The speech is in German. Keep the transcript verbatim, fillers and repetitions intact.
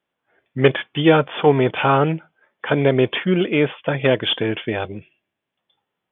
Mit Diazomethan kann der Methylester hergestellt werden.